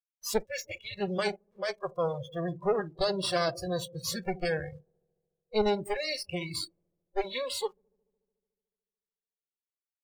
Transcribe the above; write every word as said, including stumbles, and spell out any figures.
sophisticated mic microphones to record gunshots in a specific area. And in today's case, the use of